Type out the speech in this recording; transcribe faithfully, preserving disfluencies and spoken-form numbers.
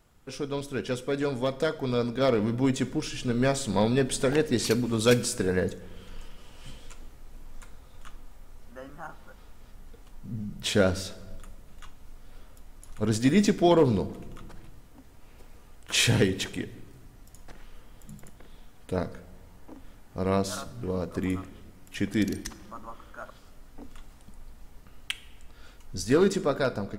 Большой дом строить. Сейчас пойдем в атаку на ангары. Вы будете пушечным мясом, а у меня пистолет есть, я буду сзади стрелять. Сейчас. Разделите поровну. Чаечки. Так. Раз, два, три, четыре. Сделайте пока там какие-то